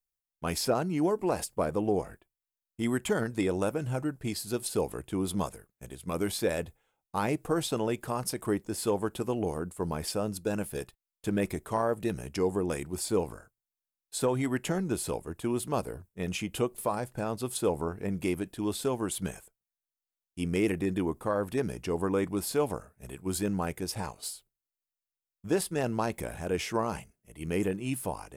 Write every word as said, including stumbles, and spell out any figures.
"My son, you are blessed by the Lord." He returned the eleven hundred pieces of silver to his mother, and his mother said, "I personally consecrate the silver to the Lord for my son's benefit, to make a carved image overlaid with silver." So he returned the silver to his mother, and she took five pounds of silver and gave it to a silversmith. He made it into a carved image overlaid with silver, and it was in Micah's house. This man Micah had a shrine, and he made an ephod